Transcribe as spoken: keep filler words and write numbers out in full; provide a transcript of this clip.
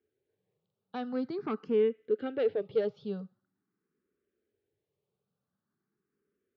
I'm waiting for Kael to come back from Peirce Hill.